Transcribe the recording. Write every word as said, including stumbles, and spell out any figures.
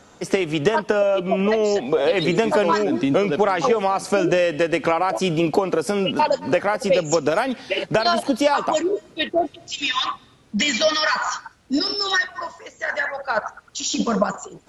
Este evident, nu, evident că nu încurajăm astfel de, de declarații, din contră, sunt declarații de bădărani, dar discuția e alta. Pe domnul Simion dezonorați, nu numai profesia de avocat, ci și bărbații.